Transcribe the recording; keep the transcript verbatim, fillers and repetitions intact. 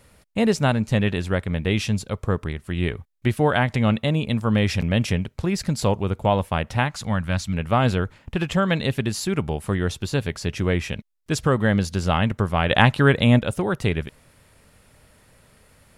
and is not intended as recommendations appropriate for you. Before acting on any information mentioned, please consult with a qualified tax or investment advisor to determine if it is suitable for your specific situation. This program is designed to provide accurate and authoritative